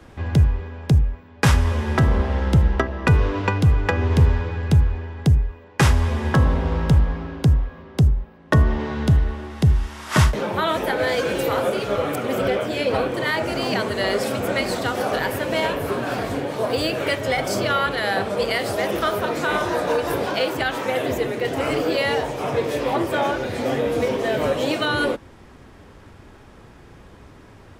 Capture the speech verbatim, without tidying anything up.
Hallo zusammen, ich bin Fasi. Wir sind gerade hier in Unterägeri an der Schweizer Meisterschaft der S M B F, wo ich letztes Jahr äh, meinen ersten Wettkampf hatte. Und ein Jahr später sind wir wieder hier mit dem Sponsor, mit dem Rival.